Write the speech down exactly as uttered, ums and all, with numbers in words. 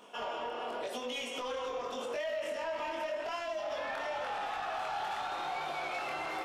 Es un día histórico porque ustedes se han manifestado.